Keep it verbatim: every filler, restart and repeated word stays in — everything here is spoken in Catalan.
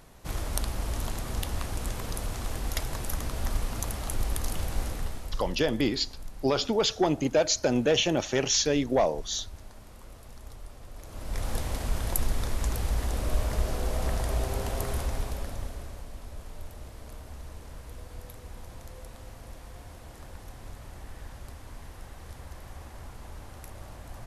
Com ja hem vist, les dues quantitats tendeixen a fer-se iguals.